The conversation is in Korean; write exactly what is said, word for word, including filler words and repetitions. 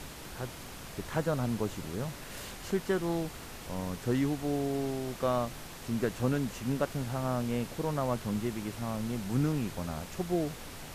타, 타전한 것이고요. 실제로 어, 저희 후보가 그러니까 저는 지금 같은 상황에 코로나와 경제위기 상황에 무능이거나 초보